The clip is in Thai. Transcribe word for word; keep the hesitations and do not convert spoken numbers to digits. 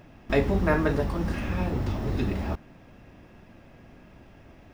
ไอ้พวกนั้นมันจะค่อนข้างท้องอืดครับ